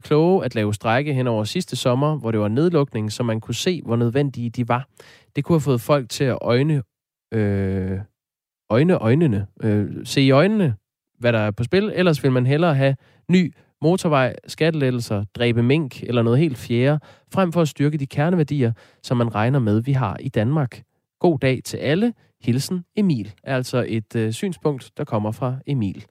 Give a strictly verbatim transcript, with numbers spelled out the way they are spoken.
kloge at lave strejke hen over sidste sommer, hvor det var nedlukning, så man kunne se, hvor nødvendige de var. Det kunne have fået folk til at øjne, øh, øjne øjnene, øh, se i øjnene, hvad der er på spil. Ellers vil man hellere have ny motorvej, skattelettelser, dræbe mink eller noget helt fjerde, frem for at styrke de kerneværdier, som man regner med, vi har i Danmark. God dag til alle. Hilsen Emil er altså et øh, synspunkt, der kommer fra Emil.